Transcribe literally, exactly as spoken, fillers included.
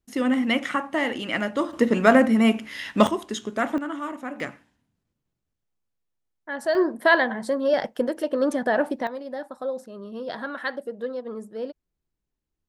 بصي وانا هناك حتى يعني انا تهت في البلد هناك، ما خفتش، كنت عارفه ان انا هعرف ارجع. عشان فعلا عشان هي اكدت لك ان انت هتعرفي تعملي ده، فخلاص يعني هي اهم حد في الدنيا بالنسبه لك.